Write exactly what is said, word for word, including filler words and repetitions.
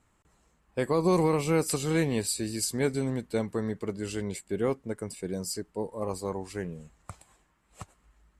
Эквадор выражает сожаление в связи с медленными темпами продвижения вперед на Конференции по разоружению.